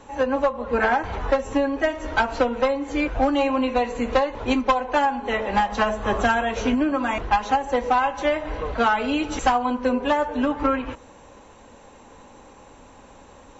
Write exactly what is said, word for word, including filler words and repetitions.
Să nu vă bucurați că sunteți absolvenții unei universități importante în această țară și nu numai așa se face, că aici s-au întâmplat lucruri